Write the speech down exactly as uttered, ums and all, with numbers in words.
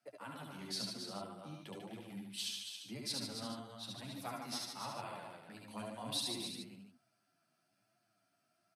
andre virksomheder i dårligt lys. Virksomheder, som rent faktisk arbejder med en grøn omstilling